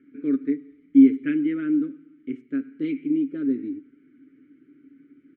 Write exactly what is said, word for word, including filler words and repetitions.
corte y están llevando esta técnica de